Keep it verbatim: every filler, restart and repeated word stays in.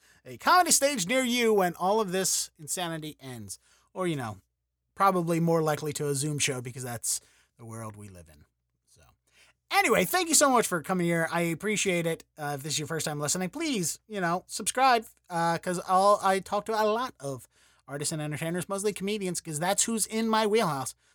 a comedy stage near you when all of this insanity ends. Or, you know, probably more likely to a Zoom show because that's the world we live in. So, anyway, thank you so much for coming here. I appreciate it. Uh, if this is your first time listening, please, you know, subscribe because uh, I'll I talk to a lot of artists and entertainers, mostly comedians, because that's who's in my wheelhouse.